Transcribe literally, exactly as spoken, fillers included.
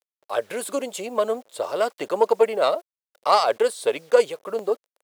address గురించి మనం చాలా తికమక పడినా, ఆ అడ్రస్ సరిగ్గా ఎక్కడుందో